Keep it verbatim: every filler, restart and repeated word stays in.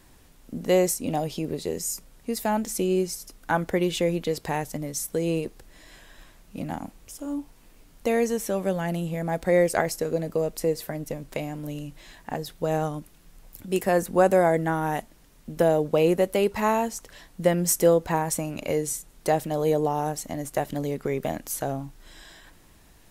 this, you know, he was just, he was found deceased. I'm pretty sure he just passed in his sleep, you know. So there is a silver lining here. My prayers are still going to go up to his friends and family as well, because whether or not the way that they passed, them still passing is definitely a loss, and it's definitely a grievance. So